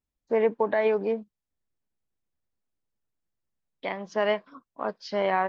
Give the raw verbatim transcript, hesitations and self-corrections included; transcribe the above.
फिर रिपोर्ट आई होगी कैंसर है। अच्छा यार,